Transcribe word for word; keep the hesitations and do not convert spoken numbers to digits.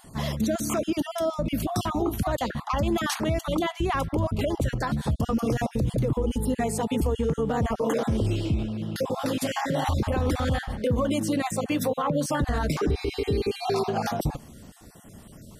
Just so you know, before I move further, I not wear any of the broken tata. Mama like the holy thing I saw before you rub and above me. The holy thing I saw before I was on a